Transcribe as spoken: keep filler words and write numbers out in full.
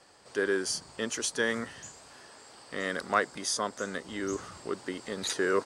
that is interesting, and it might be something that you would be into.